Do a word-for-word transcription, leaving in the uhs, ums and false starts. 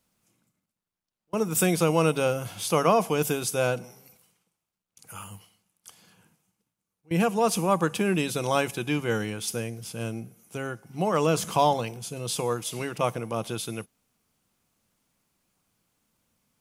One of the things I wanted to start off with is that uh, we have lots of opportunities in life to do various things, and they're more or less callings in a sort, and we were talking about this in the